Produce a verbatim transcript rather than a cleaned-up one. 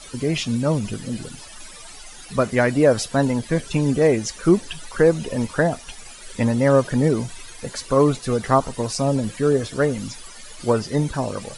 obligation known to England. But the idea of spending fifteen days cooped, cribbed, and cramped in a narrow canoe, exposed to a tropical sun and furious rains, was intolerable.